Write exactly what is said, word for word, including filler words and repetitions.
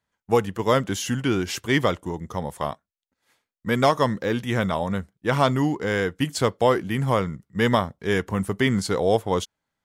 hvor de berømte syltede Spreewaldgurken kommer fra. Men nok om alle de her navne. Jeg har nu øh, Victor Bøj Lindholm med mig øh, på en forbindelse over for vores